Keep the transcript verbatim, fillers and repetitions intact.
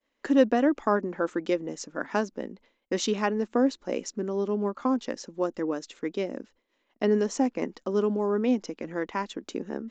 could have better pardoned her forgiveness of her husband if she had in the first place been a little more conscious of what there was to forgive, and in the second a little more romantic in her attachment to him.